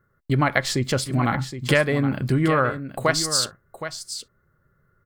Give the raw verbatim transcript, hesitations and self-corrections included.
You might actually just want to get in, do your quests, quests